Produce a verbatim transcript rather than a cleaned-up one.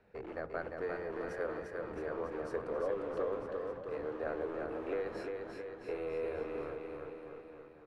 y la parte de ser, de ser, digamos, no sé, Toronto, eh, donde hablan inglés, eh,